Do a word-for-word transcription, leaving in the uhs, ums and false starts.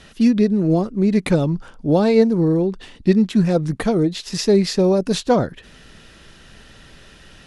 If you didn't want me to come, why in the world didn't you have the courage to say so at the start?